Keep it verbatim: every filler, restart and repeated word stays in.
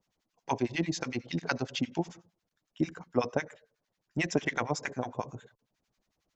Opowiedzieli sobie kilka dowcipów, kilka plotek, nieco ciekawostek naukowych.